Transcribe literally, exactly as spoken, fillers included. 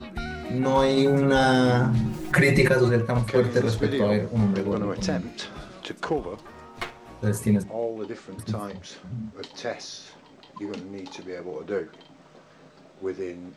no hay una crítica social tan fuerte respecto a ver un hombre gordo. Entonces tienes all the different types of tests you're going to need to be able to do within